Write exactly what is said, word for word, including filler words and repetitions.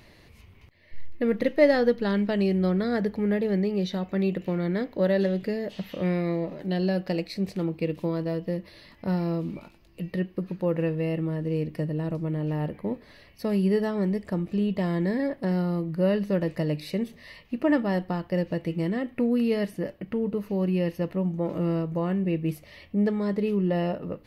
நம்ம ட்ரிப் ஏதாவது பிளான் பண்ணியிருந்தோன்னா அதுக்கு முன்னாடி வந்து இங்கே ஷாப் பண்ணிட்டு போனோன்னா ஓரளவுக்கு நல்ல கலெக்ஷன்ஸ் நமக்கு இருக்கும். அதாவது ட்ரிப்புக்கு போடுற வேர் மாதிரி இருக்கிறதெல்லாம் ரொம்ப நல்லாயிருக்கும். ஸோ இதுதான் வந்து கம்ப்ளீட்டான கேர்ள்ஸோட கலெக்ஷன்ஸ். இப்போ நான் பா பார்க்குறது பார்த்திங்கன்னா two years two to four years அப்புறம் பார்ன் பேபிஸ் இந்த மாதிரி உள்ள